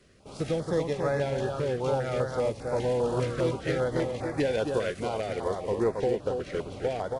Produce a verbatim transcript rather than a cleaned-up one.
So don't take it right out of your face. Warehouse below room temperature. Yeah, that's right. Not out of a, a real cold temperature, but